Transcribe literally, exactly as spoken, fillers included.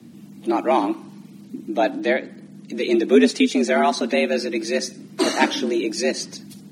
not wrong, but there, in the Buddhist teachings, there are also devas that exist, that actually exist.